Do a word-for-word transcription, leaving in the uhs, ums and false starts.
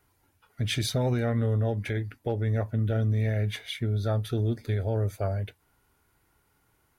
When she saw the unknown object bobbing up and down the edge, she was absolutely horrified.